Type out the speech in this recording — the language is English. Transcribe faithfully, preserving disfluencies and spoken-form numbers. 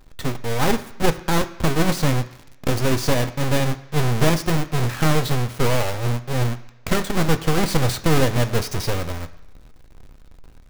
to life without policing, as they said, and then investing in housing for all. And, and Councilmember Teresa Mosqueda had this to say about it.